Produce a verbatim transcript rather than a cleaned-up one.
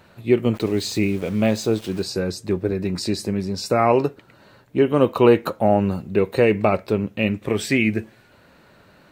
you're going to receive a message that says the operating system is installed. You're going to click on the OK button and proceed.